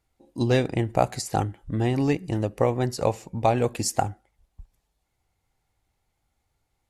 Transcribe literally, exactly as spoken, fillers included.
live in Pakistan, mainly in the province of Balochistan.